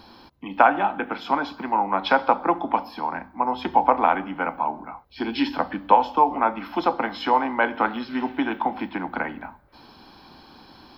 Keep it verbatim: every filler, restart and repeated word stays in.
In Italia le persone esprimono una certa preoccupazione, ma non si può parlare di vera paura. Si registra piuttosto una diffusa apprensione in merito agli sviluppi del conflitto in Ucraina.